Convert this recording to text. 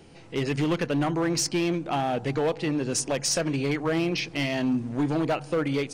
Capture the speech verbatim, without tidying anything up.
is if you look at the numbering scheme, uh, they go up to into this like seventy-eight range, and we've only got thirty-eight